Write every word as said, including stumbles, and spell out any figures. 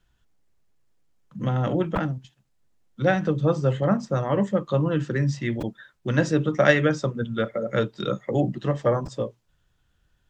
معقول بقى أنا مش... لا أنت بتهزر، فرنسا معروفة القانون الفرنسي و... والناس اللي بتطلع أي بعثة من الحقوق بتروح فرنسا.